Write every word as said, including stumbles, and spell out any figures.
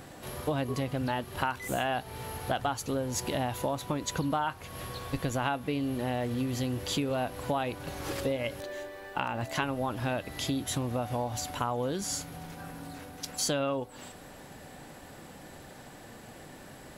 Go ahead and take a med pack there. Let Bastila's uh, force points come back, because I have been uh, using Cure quite a bit, and I kind of want her to keep some of her force powers. So